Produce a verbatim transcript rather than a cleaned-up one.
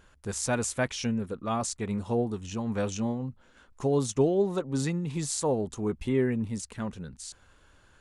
The satisfaction of at last getting hold of Jean Valjean caused all that was in his soul to appear in his countenance.